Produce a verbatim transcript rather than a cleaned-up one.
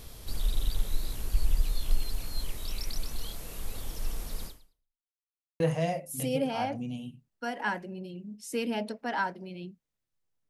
है सिर लेकिन है आदमी नहीं। पर आदमी नहीं, सिर है तो पर आदमी नहीं।